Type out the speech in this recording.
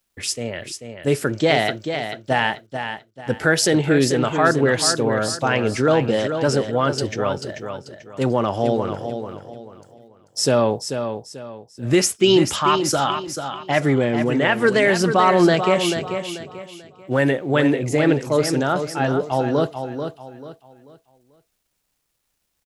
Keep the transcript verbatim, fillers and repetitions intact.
Understand. They forget, they forget that, that that the person the who's person in the hardware, in the hardware store, store buying a drill bit drill doesn't bit, want doesn't a drill bit. Drill bit. They want a hole in a hole in a hole. So, so, so this theme this pops theme up everywhere. everywhere. Whenever there's Whenever a bottleneck, there's a bottleneck issue, issue, when it, when, when examined when close enough, close enough I'll, I'll look, I'll look, I'll look.